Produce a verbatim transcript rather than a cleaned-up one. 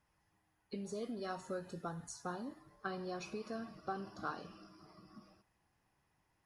Im selben Jahr folgte Band zwei, ein Jahr später Band drei.